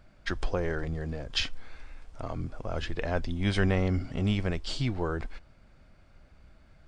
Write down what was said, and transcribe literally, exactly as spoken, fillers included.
your player in your niche. Um, allows you to add the username and even a keyword